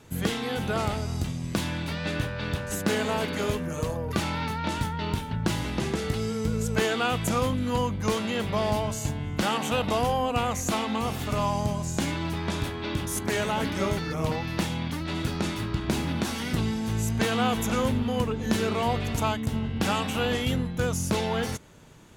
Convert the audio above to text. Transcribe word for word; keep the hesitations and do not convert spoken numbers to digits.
Fingerdamm, spelar gubbrock, spelar tung och gungig bas, kanske bara samma fras. Spelar gubbrock, spelar trummor i rak takt, kanske inte så